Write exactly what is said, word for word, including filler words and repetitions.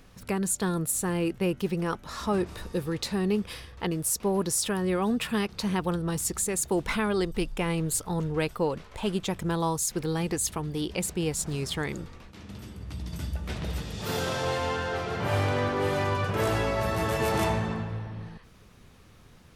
Afghanistan say they're giving up hope of returning, and in sport, Australia are on track to have one of the most successful Paralympic Games on record. Peggy Giacomellos with the latest from the S B S Newsroom.